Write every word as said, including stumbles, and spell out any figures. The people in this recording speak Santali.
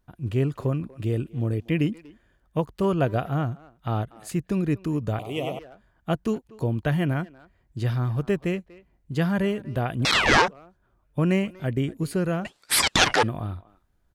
ᱜᱮᱞ ᱠᱷᱚᱱ ᱜᱮᱞ ᱢᱚᱲᱮ ᱴᱤᱲᱤᱡ ᱚᱠᱛᱚ ᱞᱟᱜᱟᱜᱼᱟ ᱟᱨ ᱥᱤᱛᱩᱝ ᱨᱤᱛᱩ ᱫᱟᱜ ᱨᱮᱭᱟᱜ ᱟᱹᱴᱩᱜ ᱠᱚᱢ ᱛᱟᱦᱮᱱᱟ, ᱡᱟᱦᱟᱸ ᱦᱚᱛᱮᱛᱮ ᱡᱟᱦᱟᱸᱨᱮ ᱫᱟᱜ ᱧᱩᱨᱩᱜᱼᱟ ᱚᱱᱮ ᱟᱹᱰᱤ ᱩᱥᱟᱹᱨᱟ ᱥᱮᱱᱚᱜᱼᱟ ᱾